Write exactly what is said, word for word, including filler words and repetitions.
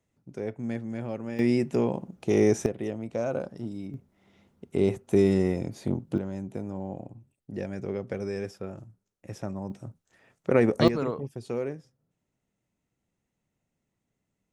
Entonces me- mejor me evito que se ría mi cara y este simplemente no, ya me toca perder esa, esa nota. Pero hay, No, hay otros pero profesores.